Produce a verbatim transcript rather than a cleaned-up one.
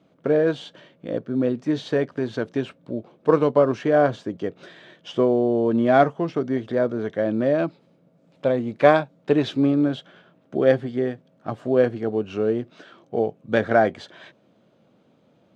Press, επιμελητής έκθεσης αυτής που πρωτοπαρουσιάστηκε στον Ιάρχος το δύο χιλιάδες δεκαεννέα, τραγικά τρεις μήνες που έφυγε, αφού έφυγε από τη ζωή ο Μπεχράκης.